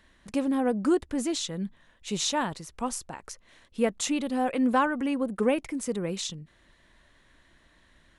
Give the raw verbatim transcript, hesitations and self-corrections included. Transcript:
given her a good position, she shared his prospects. He had treated her invariably with great consideration.